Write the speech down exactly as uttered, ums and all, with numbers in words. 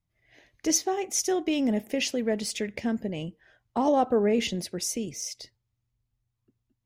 Despite still being an officially registered company, all operations were ceased.